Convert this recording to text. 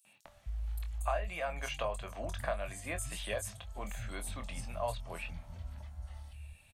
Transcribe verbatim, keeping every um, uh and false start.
All die angestaute Wut kanalisiert sich jetzt und führt zu diesen Ausbrüchen.